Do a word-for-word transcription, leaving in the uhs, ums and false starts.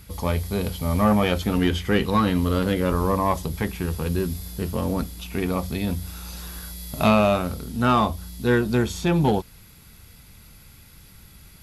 look like this. Now normally that's going to be a straight line, but I think I'd run off the picture if I did, if I went straight off the end. Uh, now, there, there's symbols.